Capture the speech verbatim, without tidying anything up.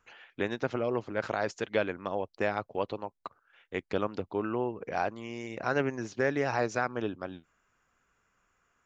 لان انت في الاول وفي الاخر عايز ترجع للمأوى بتاعك، وطنك، الكلام ده كله. يعني انا بالنسبه لي عايز اعمل المل